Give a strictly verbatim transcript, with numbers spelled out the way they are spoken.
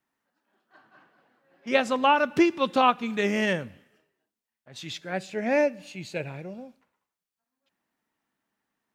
He has a lot of people talking to him. And she scratched her head. She said, I don't know.